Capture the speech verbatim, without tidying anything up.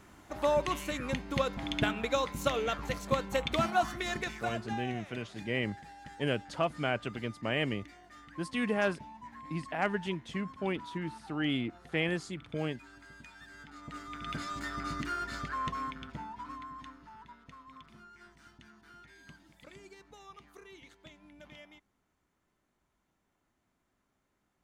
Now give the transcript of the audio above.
Vogel singen tut, dann mir Gott soll ab sich kurze tun, was mir gefällt. And didn't even finish the game in a tough matchup against Miami. This dude has, he's averaging two point two three fantasy points.